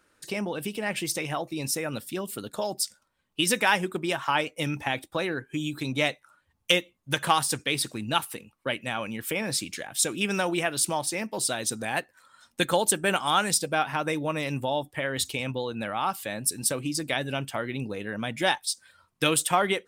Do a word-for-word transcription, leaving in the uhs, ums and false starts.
Campbell, if he can actually stay healthy and stay on the field for the Colts, he's a guy who could be a high impact player who you can get at the cost of basically nothing right now in your fantasy draft. So even though we had a small sample size of that, the Colts have been honest about how they want to involve Paris Campbell in their offense. And so he's a guy that I'm targeting later in my drafts. Those target